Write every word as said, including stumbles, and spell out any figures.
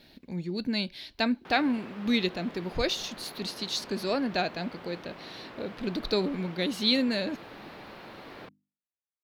уютный. Там, там были, там ты выходишь чуть с туристической зоны, да, там какой-то продуктовый магазин,